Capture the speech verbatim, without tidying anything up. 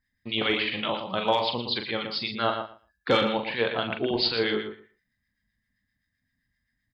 continuation of my last one, so if you haven't seen that, go and watch it. And also,